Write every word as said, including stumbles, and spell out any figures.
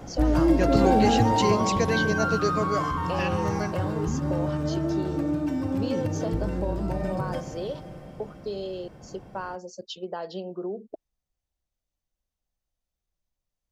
जब तुम location change करेंगे ना तो देखोगे end moment é um esporte que vira de certa forma um lazer, porque se faz essa atividade em grupo.